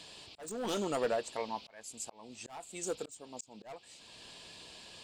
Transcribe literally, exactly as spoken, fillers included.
Faz um ano, na verdade, que ela não aparece no salão. Já fiz a transformação dela.